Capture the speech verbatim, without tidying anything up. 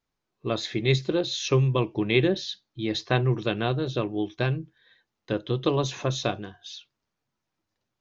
Les finestres són balconeres i estan ordenades al voltant de totes les façanes.